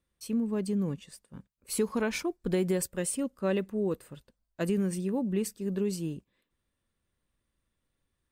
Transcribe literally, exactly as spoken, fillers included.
Тиму в одиночество. «Все хорошо?» — подойдя, спросил Калеб Уотфорд, один из его близких друзей.